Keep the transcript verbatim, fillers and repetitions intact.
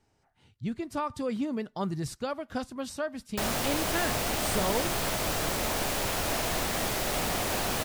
You can talk to a human on the Discover customer service team anytime. So